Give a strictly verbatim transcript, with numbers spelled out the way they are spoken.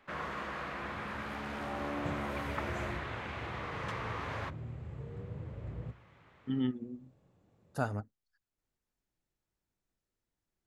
مم. فاهمك.